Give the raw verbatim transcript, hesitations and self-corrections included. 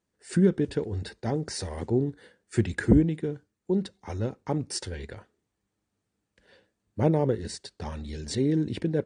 Fürbitte und Danksagung für die Könige und alle Amtsträger. Mein Name ist Daniel Seel, ich bin der